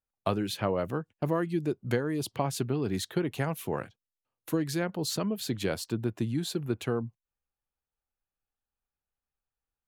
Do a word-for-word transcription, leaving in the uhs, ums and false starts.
Others, however, have argued that various possibilities could account for it. For example, some have suggested that the use of the term